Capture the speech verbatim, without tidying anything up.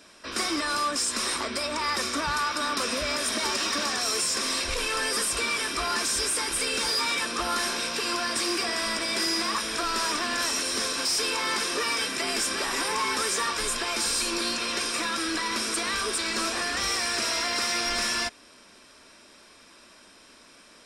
Nose. They had a problem with his baggy clothes. He was a skater boy, she said see you later boy. He wasn't good enough for her. She had a pretty face, but her head was up in space. She needed to come back down to earth.